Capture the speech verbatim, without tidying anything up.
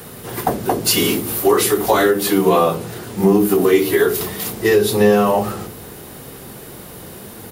the T force required to uh, move the weight here is now